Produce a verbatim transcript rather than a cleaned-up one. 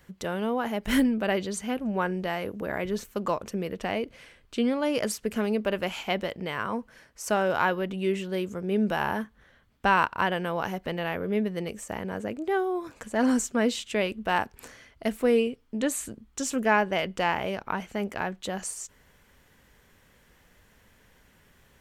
Don't know what happened, but I just had one day where I just forgot to meditate. Generally, it's becoming a bit of a habit now, so I would usually remember, but I don't know what happened, and I remember the next day, and I was like, no, because I lost my streak. But if we dis- disregard that day, I think I've just